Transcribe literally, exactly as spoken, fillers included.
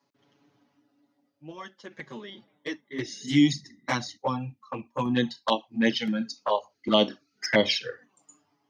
More typically, it is used as one component of measurement of blood pressure.